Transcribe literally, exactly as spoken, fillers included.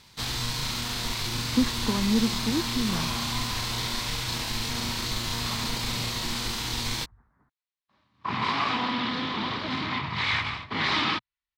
Ты что, не рисуешь меня?